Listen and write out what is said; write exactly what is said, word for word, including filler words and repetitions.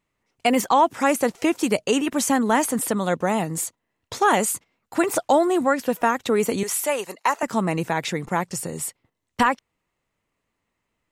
And is all priced at fifty to eighty percent less than similar brands. Plus, Quince only works with factories that use safe and ethical manufacturing practices. Pack